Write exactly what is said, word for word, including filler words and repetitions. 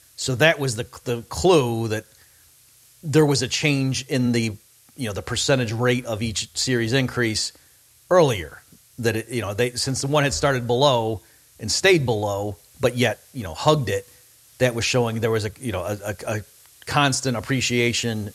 So that was the the clue that there was a change in the, you know, the percentage rate of each series increase earlier. That it, you know, they since the one had started below and stayed below, but yet, you know, hugged it, that was showing there was a, you know, a, a, a constant appreciation